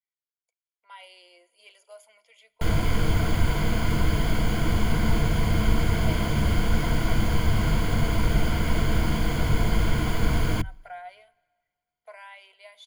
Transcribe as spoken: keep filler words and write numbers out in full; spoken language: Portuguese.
Mas, e eles gostam muito de... na praia, pra ele achar